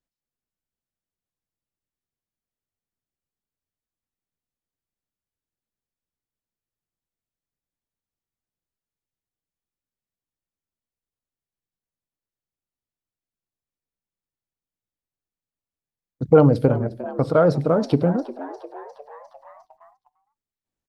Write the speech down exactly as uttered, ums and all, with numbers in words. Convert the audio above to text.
Espérame, espérame, espérame. Otra vez, otra vez, qué pena.